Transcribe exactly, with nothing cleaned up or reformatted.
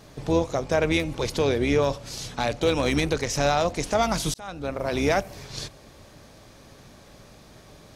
Pudo captar bien puesto debido a todo el movimiento que se ha dado, que estaban asusando en realidad